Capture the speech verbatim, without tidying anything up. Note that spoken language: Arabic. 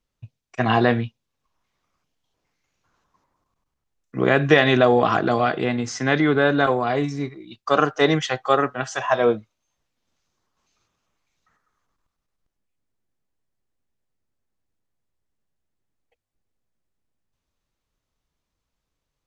كان عالمي. بجد يعني لو لو يعني السيناريو ده لو عايز يتكرر تاني مش هيتكرر بنفس الحلاوة دي.